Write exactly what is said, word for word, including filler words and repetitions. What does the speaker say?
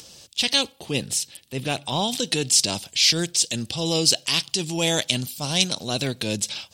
Check out Quince. They've got all the good stuff, shirts and polos, activewear, and fine leather goods,